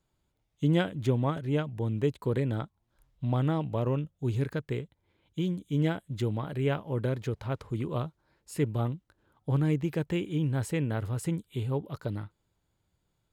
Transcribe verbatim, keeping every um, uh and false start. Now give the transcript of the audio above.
ᱤᱧᱟᱹᱜ ᱡᱚᱢᱟᱜ ᱨᱮᱭᱟᱜ ᱵᱚᱱᱫᱮᱡ ᱠᱚᱨᱮᱱᱟᱜ ᱢᱟᱱᱟ ᱵᱟᱨᱚᱱ ᱩᱭᱦᱟᱹᱨ ᱠᱟᱛᱮ, ᱤᱧ ᱤᱧᱟᱹᱜ ᱡᱚᱢᱟᱜ ᱨᱮᱭᱟᱜ ᱚᱨᱰᱟᱨ ᱡᱚᱛᱷᱟᱛ ᱦᱩᱭᱩᱜᱼᱟ ᱥᱮ ᱵᱟᱝ ᱚᱱᱟ ᱤᱫᱤ ᱠᱟᱛᱮ ᱤᱧ ᱱᱟᱥᱮ ᱱᱟᱨᱵᱷᱟᱥᱤᱧ ᱮᱦᱚᱵ ᱟᱠᱟᱱᱟ ᱾